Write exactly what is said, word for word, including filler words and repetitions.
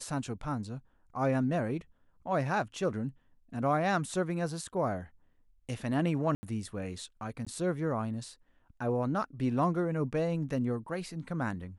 Sancho Panza. I am married, I have children, and I am serving as a squire. If in any one of these ways I can serve your highness, I will not be longer in obeying than your grace in commanding.